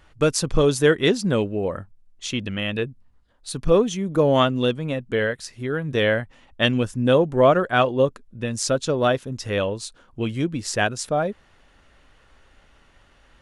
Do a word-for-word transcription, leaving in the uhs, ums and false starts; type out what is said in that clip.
"But suppose there is no war," she demanded. "Suppose you go on living at barracks here and there, and with no broader outlook than such a life entails, will you be satisfied?"